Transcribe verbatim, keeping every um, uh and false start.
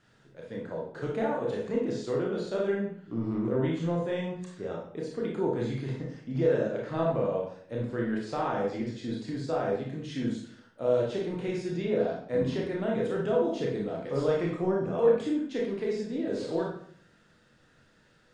a thing called Cookout, which I think is sort of a southern, mm-hmm. a regional thing. Yeah, it's pretty cool because you can you get a, a combo, and for your sides, you get to choose two sides. You can choose uh, chicken quesadilla and mm-hmm. chicken nuggets, or double chicken nuggets, or like a corn dog, or two chicken quesadillas, or